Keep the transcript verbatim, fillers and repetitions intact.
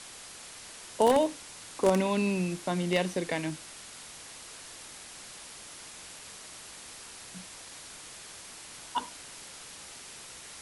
O con un familiar cercano.